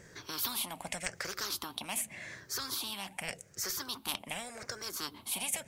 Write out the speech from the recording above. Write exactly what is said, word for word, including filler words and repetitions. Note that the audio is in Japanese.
孫子の言葉繰り返しておきます。孫子曰く、進みて名を求めず退